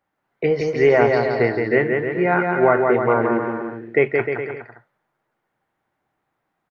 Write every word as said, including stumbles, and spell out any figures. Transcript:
Es de ascendencia guatemalteca.